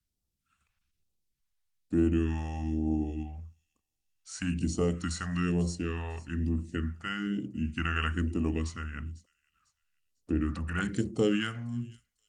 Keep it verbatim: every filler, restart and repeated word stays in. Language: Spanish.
Pero sí, quizás estoy siendo demasiado indulgente y quiero que la gente lo pase bien. Pero ¿tú crees que está bien?